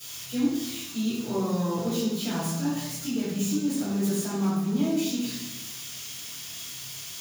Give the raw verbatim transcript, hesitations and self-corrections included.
И э, очень часто стиль объяснения становится самообвиняющий